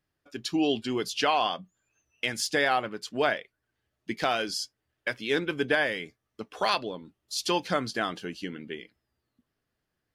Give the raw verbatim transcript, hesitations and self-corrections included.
the tool do its job and stay out of its way. Because at the end of the day, the problem still comes down to a human being.